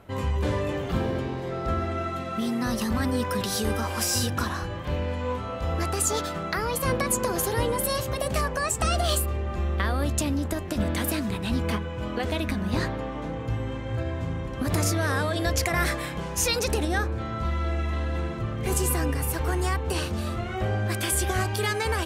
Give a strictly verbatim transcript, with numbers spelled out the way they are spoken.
みんな山に行く理由が欲しいから。私、葵さんたちとお揃いの制服で登校したいです。葵ちゃんにとっての登山が何かわかるかもよ。私は葵の力信じてるよ。富士山がそこにあって私が諦めない